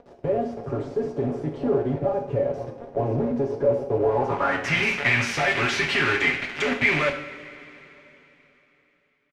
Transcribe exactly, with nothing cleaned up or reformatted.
Advanced Persistent Security Podcast, when we discuss the world of I T and cybersecurity. Don't be left